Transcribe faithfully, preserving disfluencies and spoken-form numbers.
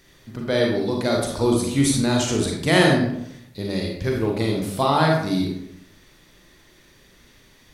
Tampa Bay will look out to close the Houston Astros again in a pivotal Game five. The